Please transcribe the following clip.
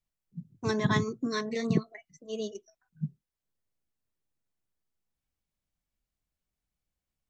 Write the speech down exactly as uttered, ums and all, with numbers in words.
mengambilkan mengambilnya mereka sendiri gitu.